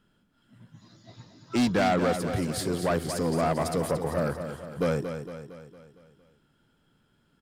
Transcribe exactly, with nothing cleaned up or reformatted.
He died, rest in peace. His wife is still alive. I still fuck with her. But